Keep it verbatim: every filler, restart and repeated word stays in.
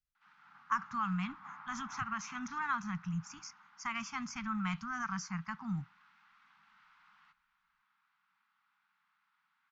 Actualment, les observacions durant els eclipsis segueixen sent un mètode de recerca comú.